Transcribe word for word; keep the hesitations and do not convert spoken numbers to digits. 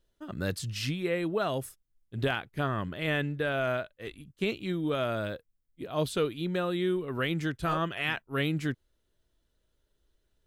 That's G A wealth dot com. And uh, can't you uh, also email you, Ranger Tom oh. at Ranger